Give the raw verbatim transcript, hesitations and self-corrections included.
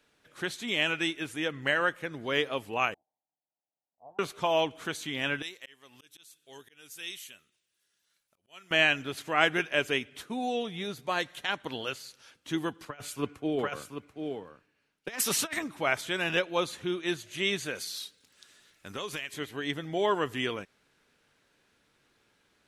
Christianity is the American way of life. Others called Christianity a religious organization. One man described it as a tool used by capitalists to repress the poor. Repress the poor. They asked the second question, and it was, who is Jesus? And those answers were even more revealing.